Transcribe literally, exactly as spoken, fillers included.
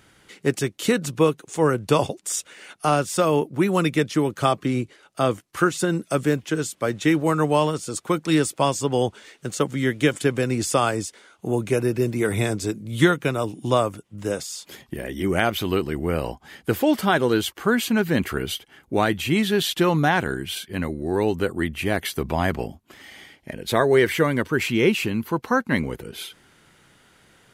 It's a kid's book for adults. Uh, so we want to get you a copy of Person of Interest by J. Warner Wallace as quickly as possible. And so for your gift of any size, we'll get it into your hands. And you're going to love this. Yeah, you absolutely will. The full title is Person of Interest, Why Jesus Still Matters in a World That Rejects the Bible. And it's our way of showing appreciation for partnering with us.